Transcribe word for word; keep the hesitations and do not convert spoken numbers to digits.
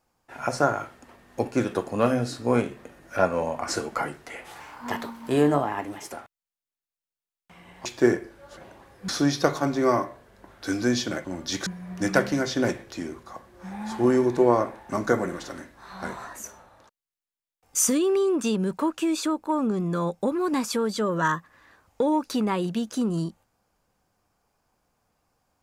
朝起きるとこの辺すごいあの汗をかいてだというのはありました。して睡した感じが全然しない、じく寝た気がしないっていうか、そういうことは何回もありましたね。はい、睡眠時無呼吸症候群の主な症状は、大きないびきに